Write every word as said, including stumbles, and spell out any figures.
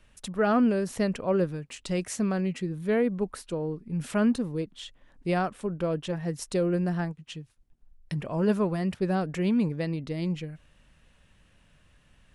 Mister Brownlow sent Oliver to take some money to the very bookstall in front of which the Artful Dodger had stolen the handkerchief, and Oliver went without dreaming of any danger.